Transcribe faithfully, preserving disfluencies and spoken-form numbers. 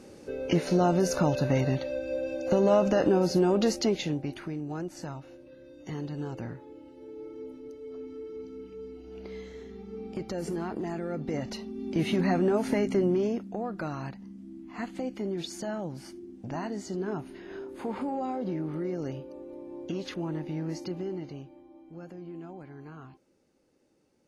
If love is cultivated, the love that knows no distinction between oneself and another, it does not matter a bit. If you have no faith in me or God, have faith in yourselves. That is enough. For who are you really? Each one of you is divinity, whether you know it or not.